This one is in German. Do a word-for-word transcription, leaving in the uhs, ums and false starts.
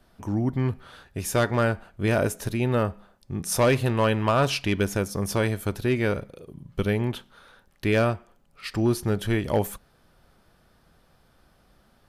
Gruden, ich sag mal, wer als Trainer solche neuen Maßstäbe setzt und solche Verträge bringt, der stoßt natürlich auf